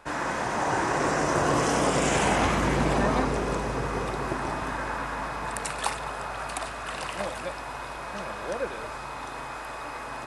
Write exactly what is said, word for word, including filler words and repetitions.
Oh, no. I don't know what it is.